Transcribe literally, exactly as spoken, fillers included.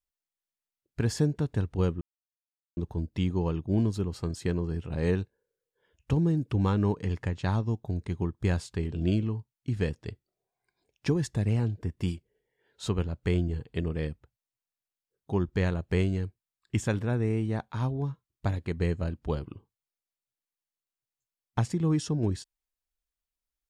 Preséntate al pueblo, contigo algunos de los ancianos de Israel, toma en tu mano el cayado con que golpeaste el Nilo y vete. Yo estaré ante ti sobre la peña en Horeb. Golpea la peña y saldrá de ella agua para que beba el pueblo. Así lo hizo Moisés.